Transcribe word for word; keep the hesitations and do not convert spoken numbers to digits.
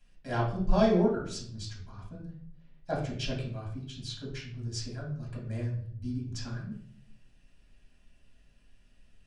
Apple pie order, said Mister Boffin, after checking off each inscription with his hand like a man beating time.